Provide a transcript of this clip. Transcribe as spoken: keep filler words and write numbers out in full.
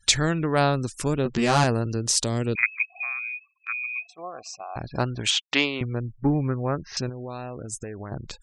turned around the foot of the island and started to our side, under steam and booming once in a while as they went.